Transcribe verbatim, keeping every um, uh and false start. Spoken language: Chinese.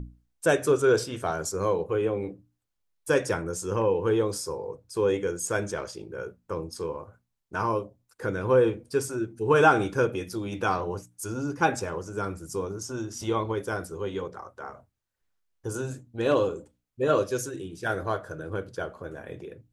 在做这个戏法的时候，我会用在讲的时候，我会用手做一个三角形的动作，然后可能会就是不会让你特别注意到，我只是看起来我是这样子做，就是希望会这样子会诱导到，可是没有没有就是影像的话，可能会比较困难一点。